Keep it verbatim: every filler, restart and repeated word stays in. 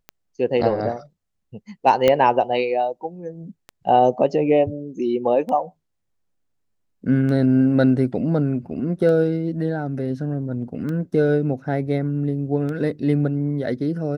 chưa thay đổi đâu. À, Bạn thì thế nào, dạo này ờ, cũng ờ, có chơi game gì mới không? mình, mình thì cũng mình cũng chơi, đi làm về xong rồi mình cũng chơi một hai game liên quân liên, liên minh giải trí thôi.